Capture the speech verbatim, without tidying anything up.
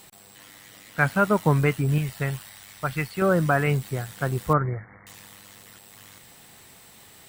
Casado con Betty Nielsen, falleció en Valencia, California.